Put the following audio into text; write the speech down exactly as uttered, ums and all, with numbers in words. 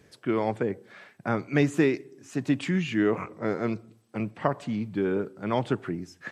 ce qu'on fait. Euh, mais c'est, c'était toujours une, une partie d'une entreprise.